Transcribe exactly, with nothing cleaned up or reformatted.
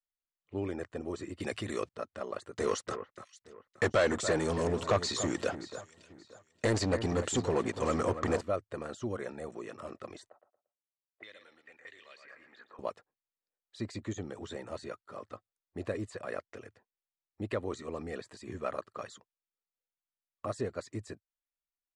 Luulin, etten voisi ikinä kirjoittaa tällaista teosta. Epäilykseni on ollut kaksi syytä. Ensinnäkin me psykologit olemme oppineet välttämään suorien neuvojen antamista. Tiedämme, miten erilaisia ihmiset ovat. Siksi kysymme usein asiakkaalta, mitä itse ajattelet? Mikä voisi olla mielestäsi hyvä ratkaisu? Asiakas itse